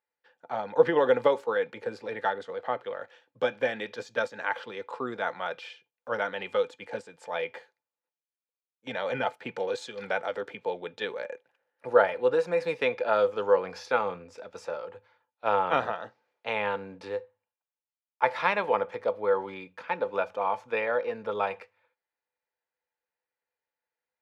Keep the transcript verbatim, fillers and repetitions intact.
Um, or people are going to vote for it because Lady Gaga is really popular, but then it just doesn't actually accrue that much or that many votes because it's like, you know, enough people assume that other people would do it. Right. Well, this makes me think of the Rolling Stones episode. Um, uh-huh. And I kind of want to pick up where we kind of left off there in the, like,